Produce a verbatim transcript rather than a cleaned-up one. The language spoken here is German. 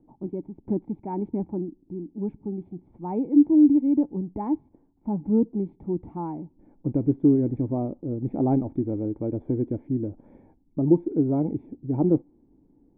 Und jetzt ist plötzlich gar nicht mehr von den ursprünglichen zwei Impfungen die Rede. Und das verwirrt mich total. Und da bist du ja nicht, auf, äh, nicht allein auf dieser Welt, weil das verwirrt ja viele. Man muss äh, sagen, ich, wir haben das